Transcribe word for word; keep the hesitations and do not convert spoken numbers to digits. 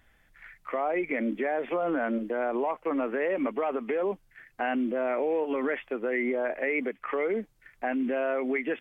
Craig and Jaslyn and uh, Lachlan are there, my brother Bill, and uh, all the rest of the uh, Ebert crew. And uh, we just